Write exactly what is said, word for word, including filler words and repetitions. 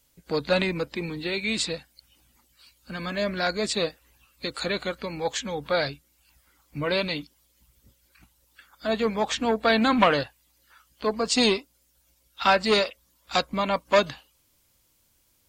પોતાની મતિ મૂંઝાઈ ગઈ છે અને મને એમ લાગે છે કે ખરેખર તો મોક્ષનો ઉપાય મળે નહીં. અને જો મોક્ષનો ઉપાય ન મળે તો પછી આ જે આત્માના પદ